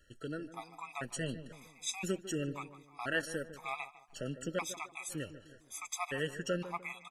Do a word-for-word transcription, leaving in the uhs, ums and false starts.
이끄는 단체인 신속지원 알에스에프가 전투가 있으며 수차례의 휴전